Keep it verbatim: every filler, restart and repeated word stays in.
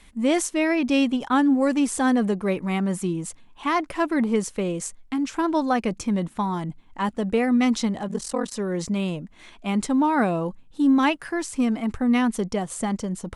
This very day the unworthy son of the great Ramesses had covered his face and trembled like a timid fawn at the bare mention of the sorcerer's name, and tomorrow he might curse him and pronounce a death sentence upon him.